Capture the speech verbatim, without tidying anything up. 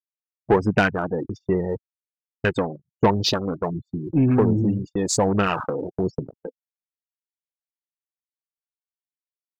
或是大家的一些那种装箱的东西，嗯、或者是一些收纳盒或什么的。